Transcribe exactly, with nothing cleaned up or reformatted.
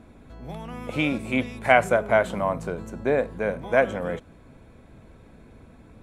he he passed that passion on to, to the, the, that generation.